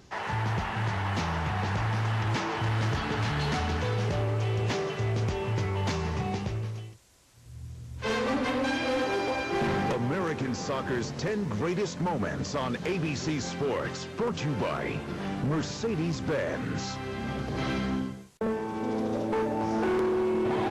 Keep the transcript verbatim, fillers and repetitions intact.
American soccer's ten greatest moments on A B C Sports, brought to you by Mercedes-Benz.